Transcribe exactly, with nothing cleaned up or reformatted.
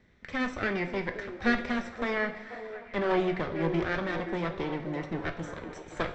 Podcasts on your favorite podcast player, and away you go. You'll be automatically updated when there's new episodes. So